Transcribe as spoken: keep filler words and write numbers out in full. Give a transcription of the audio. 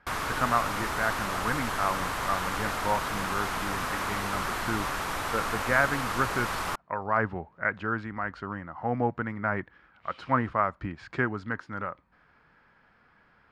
to come out and get back in the winning column um, against Boston University in, in game number two. The, the Gavin Griffiths arrival at Jersey Mike's Arena, home opening night, a twenty-five piece. Kid was mixing it up.